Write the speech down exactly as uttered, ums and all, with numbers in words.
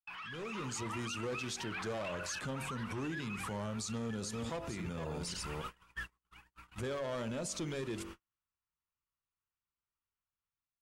Millions of these registered dogs come from breeding farms known as puppy mills. There are an estimated